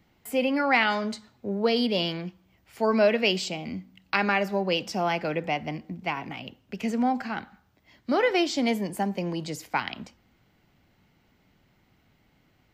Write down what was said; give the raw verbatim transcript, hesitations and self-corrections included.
sitting around waiting for motivation, I might as well wait till I go to bed then, that night because it won't come. Motivation isn't something we just find.